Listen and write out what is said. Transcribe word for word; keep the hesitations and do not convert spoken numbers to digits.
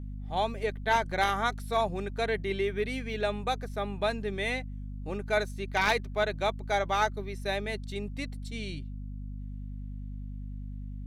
हम एकटा ग्राहकसँ हुनकर डिलीवरी विलम्बक सम्बन्धमे हुनकर सिकाइति पर गप करबाक विषयमे चिन्तित छी।